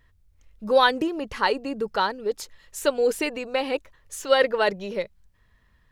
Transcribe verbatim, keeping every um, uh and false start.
ਗੁਆਂਢੀ ਮਿਠਾਈ ਦੀ ਦੁਕਾਨ ਵਿੱਚ ਸਮੋਸੇ ਦੀ ਮਹਿਕ ਸਵਰਗ ਵਰਗੀ ਹੈ।